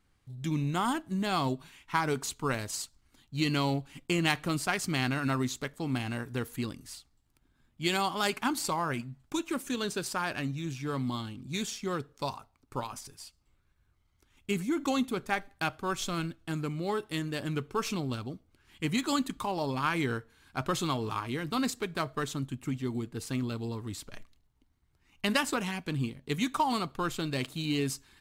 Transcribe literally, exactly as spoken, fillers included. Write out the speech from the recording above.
do not know how to express, you know, in a concise manner, in a respectful manner, their feelings. You know, like, I'm sorry, put your feelings aside and use your mind, use your thought process. If you're going to attack a person in the more in the in the personal level, if you're going to call a liar a person a liar, don't expect that person to treat you with the same level of respect. And that's what happened here. If you're calling a person that he is